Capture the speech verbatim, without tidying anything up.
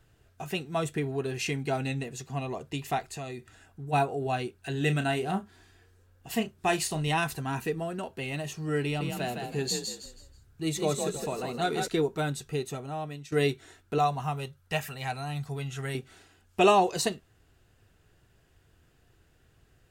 I think most people would have assumed going in that it was a kind of like de facto welterweight eliminator. I think based on the aftermath, it might not be, and it's really unfair, unfair because, because these guys took the fight late notice. Gilbert Burns appeared to have an arm injury. Belal Muhammad definitely had an ankle injury. Belal,